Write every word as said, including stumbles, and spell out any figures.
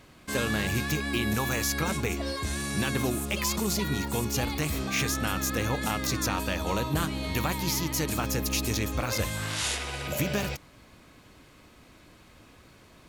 Hity i nové skladby na dvou exkluzivních koncertech šestnáctého a třicátého ledna dva tisíce dvacet čtyři v Praze. Vyberte